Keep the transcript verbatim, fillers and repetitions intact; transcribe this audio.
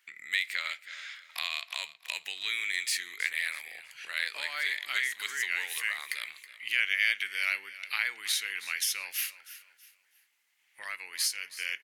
make a uh, a, a balloon into an animal, right? Like oh, I, the, with, I agree. with the world think, around them. Yeah, to add to that, I would I always say to myself, or I've always said that